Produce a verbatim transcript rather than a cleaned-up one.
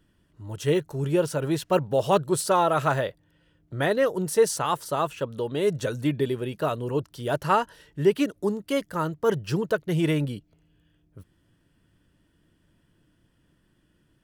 मुझे courier service पर बहुत गुस्सा आ रहा है। मैंने उनसे साफ साफ शब्दों में जल्दी डिलीवरी का अनुरोध किया था, लेकिन उनके कान पर जूं तक नहीं रेंगी।